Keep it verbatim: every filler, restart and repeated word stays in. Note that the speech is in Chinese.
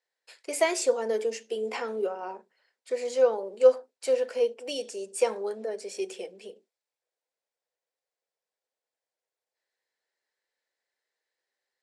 第三喜欢的就是冰汤圆儿，就是这种又就是可以立即降温的这些甜品。